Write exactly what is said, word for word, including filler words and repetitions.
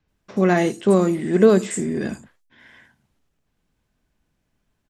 出来做娱乐区域。